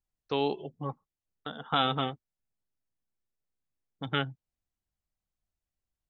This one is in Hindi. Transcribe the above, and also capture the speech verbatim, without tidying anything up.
तो हाँ हाँ हाँ